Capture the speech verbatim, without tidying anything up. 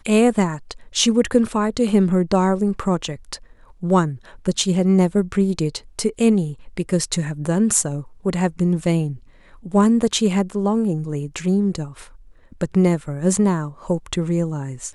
Ere that, she would confide to him her darling project, one that she had never breathed to any, because to have done so would have been vain, one that she had longingly dreamed of, but never, as now, hoped to realize.